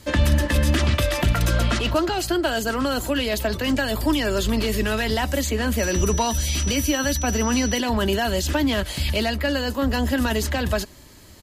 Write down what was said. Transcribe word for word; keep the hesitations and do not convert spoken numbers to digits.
Y Cuenca ostenta desde el uno de julio y hasta el treinta de junio de dos mil diecinueve la presidencia del Grupo de Ciudades Patrimonio de la Humanidad de España. El alcalde de Cuenca, Ángel Mariscal,